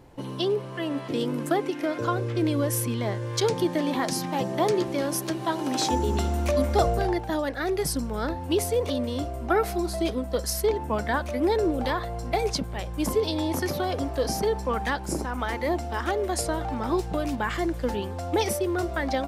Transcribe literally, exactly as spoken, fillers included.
Ink printing vertical continuous sealer. Jom kita lihat spek dan details tentang mesin ini. Untuk pengetahuan anda semua, mesin ini berfungsi untuk seal produk dengan mudah dan cepat. Mesin ini sesuai untuk seal produk sama ada bahan basah maupun bahan kering. Maksimum panjang